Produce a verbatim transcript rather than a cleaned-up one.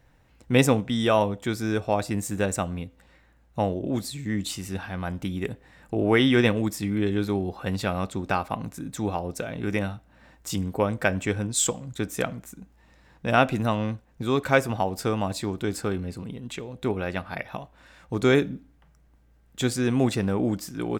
没什么必要就是花心思在上面。哦，我物质欲其实还蛮低的，我唯一有点物质欲的就是我很想要住大房子、住豪宅，有点景观，感觉很爽，就这样子。人家平常你说开什么好车嘛，其实我对车也没什么研究，对我来讲还好。我对就是目前的物质，我